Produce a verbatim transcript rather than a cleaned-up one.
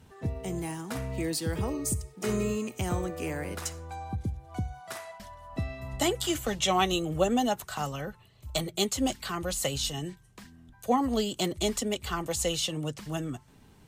And now, here's your host, Deneen L. Garrett. Thank you for joining Women of Color, an intimate conversation, formerly an intimate conversation with women,